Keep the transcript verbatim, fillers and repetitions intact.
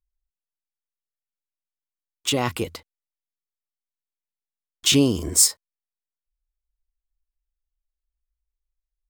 jacket, jeans.